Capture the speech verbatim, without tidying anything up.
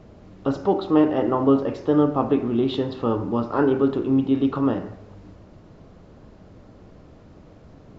a spokesman at Noble's external public relations firm was unable to immediately comment